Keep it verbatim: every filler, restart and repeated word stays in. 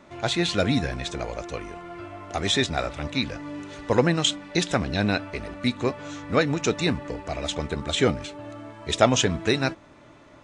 Así es la vida en este laboratorio. A veces nada tranquila. Por lo menos esta mañana, en el pico, no hay mucho tiempo para las contemplaciones. Estamos en plena